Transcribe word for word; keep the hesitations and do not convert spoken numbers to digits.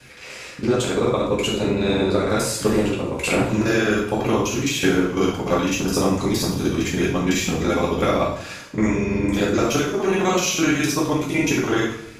Dlaczego Pan poprze ten zakaz? Powiem, że Pan poprze. My popro oczywiście poparliśmy z całą komisją, wtedy byliśmy jednomyślni od lewa do prawa. Dlaczego? Ponieważ jest to domknięcie projektu